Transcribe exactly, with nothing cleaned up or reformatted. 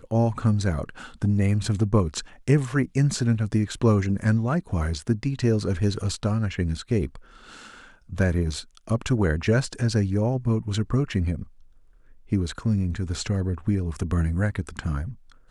all comes out, the names of the boats, every incident of the explosion, and likewise the details of his astonishing escape. That is, up to where, just as a yawl boat was approaching him, he was clinging to the starboard wheel of the burning wreck at the time,